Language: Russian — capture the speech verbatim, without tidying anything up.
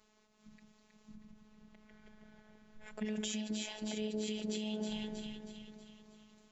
включить третий день.